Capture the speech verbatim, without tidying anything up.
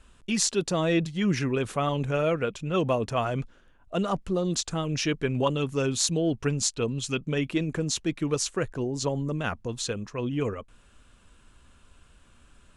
Eastertide usually found her at Nobaltheim, an upland township in one of those small princedoms that make inconspicuous freckles on the map of Central Europe.